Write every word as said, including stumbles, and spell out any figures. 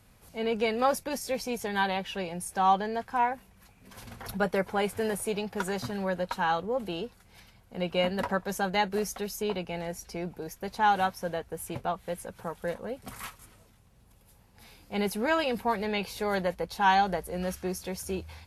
And again, most booster seats are not actually installed in the car, but they're placed in the seating position where the child will be. And again, the purpose of that booster seat, again, is to boost the child up so that the seatbelt fits appropriately. And it's really important to make sure that the child that's in this booster seat